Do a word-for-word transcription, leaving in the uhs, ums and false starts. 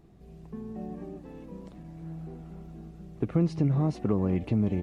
The Princeton Hospital Aid Committee